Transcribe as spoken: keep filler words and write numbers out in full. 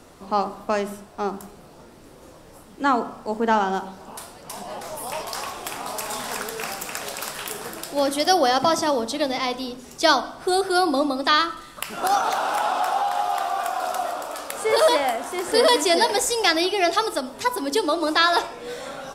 好，不好意思，嗯。那我, 我回答完了。我觉得我要报一下我这个人的 I D， 叫呵呵萌萌哒。谢谢谢谢。呵呵姐那么性感的一个人，他们怎么他怎么就萌萌哒了？